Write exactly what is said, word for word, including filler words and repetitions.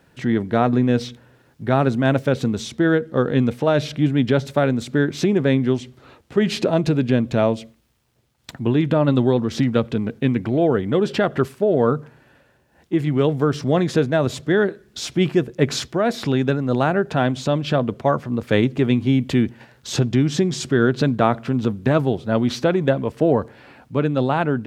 Tree of godliness. God is manifest in the spirit, or in the flesh, excuse me, justified in the spirit, seen of angels, preached unto the Gentiles, believed on in the world, received up into, into glory. Notice chapter four, if you will, verse one, he says, Now the Spirit speaketh expressly that in the latter times some shall depart from the faith, giving heed to seducing spirits and doctrines of devils. Now we studied that before, but in the latter